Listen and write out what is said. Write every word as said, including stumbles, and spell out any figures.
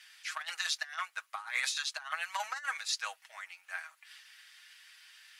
Trend is down, the bias is down, and momentum is still pointing down.